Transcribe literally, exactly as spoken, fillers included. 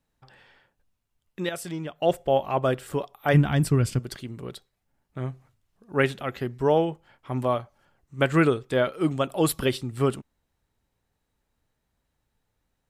in erster Linie Aufbauarbeit für einen Einzelwrestler betrieben wird. Ne? Rated R K Bro haben wir Matt Riddle, der irgendwann ausbrechen wird.